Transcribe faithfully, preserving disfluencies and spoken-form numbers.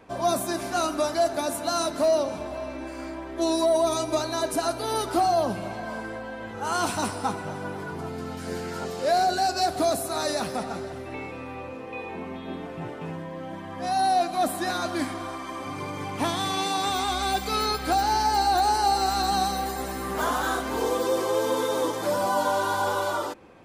wasihlamba ngegazi lakho uwe wahamba nathi akukho elebekhosaya eh Nkosi yami akukho akukho